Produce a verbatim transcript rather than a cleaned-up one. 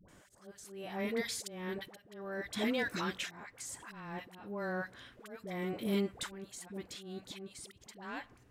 closely, I understand that there were ten-year contracts uh, that were broken in twenty seventeen. Can you speak to that?